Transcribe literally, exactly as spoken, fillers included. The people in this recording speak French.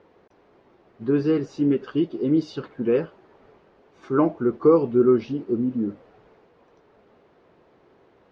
Deux ailes symétriques hémi-circulaires flanquent le corps de logis au milieu.